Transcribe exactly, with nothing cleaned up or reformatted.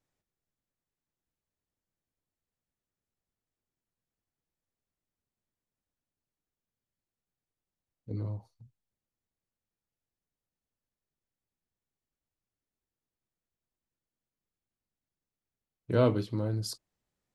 Genau. Ja, aber ich meine, es